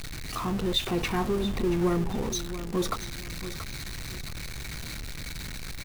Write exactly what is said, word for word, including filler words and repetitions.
accomplished by traveling through wormholes was